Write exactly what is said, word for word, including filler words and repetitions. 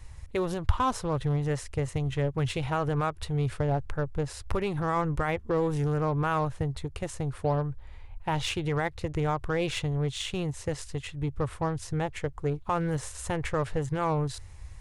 It was impossible to resist kissing Jip when she held him up to me for that purpose, putting her own bright rosy little mouth into kissing form as she directed the operation, which she insisted should be performed symmetrically on the center of his nose.